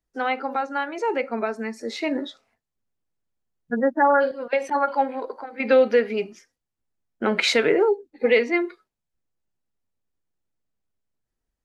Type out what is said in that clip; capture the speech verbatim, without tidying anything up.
Não é com base na amizade, é com base nessas cenas. Mas vê se ela, vê se ela convo- convidou o David. Não quis saber dele, por exemplo.